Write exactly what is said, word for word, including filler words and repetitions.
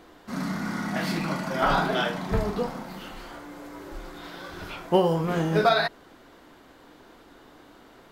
Actually, no. Yeah, like, no, don't. Oh, man.